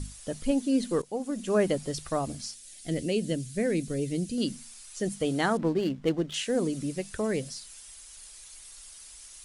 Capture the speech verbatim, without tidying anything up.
The Pinkies were overjoyed at this promise, and it made them very brave indeed, since they now believed they would surely be victorious.